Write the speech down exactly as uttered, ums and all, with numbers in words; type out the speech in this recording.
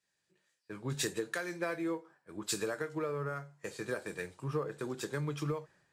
el widget del calendario, el widget de la calculadora, etcétera, etcétera. Incluso este widget que es muy chulo,